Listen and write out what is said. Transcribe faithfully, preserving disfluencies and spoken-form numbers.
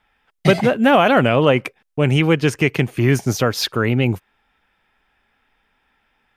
But th- no, I don't know. Like when he would just get confused and start screaming.